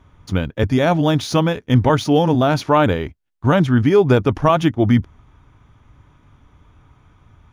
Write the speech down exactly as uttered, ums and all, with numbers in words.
At the Avalanche Summit in Barcelona last Friday, Grimes revealed that the project will be